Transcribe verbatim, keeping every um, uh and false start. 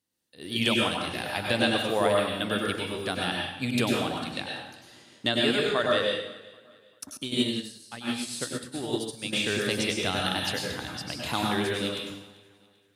You don't want to do that. I've done that before. I know a number of people who've done that. You don't want to do that. Now, the other part of it is I use certain tools to make sure things get done at certain times. My calendar is really